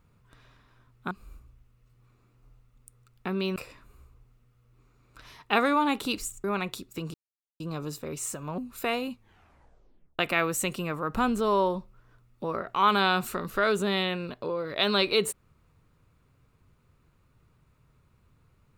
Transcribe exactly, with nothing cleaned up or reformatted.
Uh, I mean, everyone I keep everyone I keep thinking of is very similar. Faye, like I was thinking of Rapunzel or Anna from Frozen, or and like it's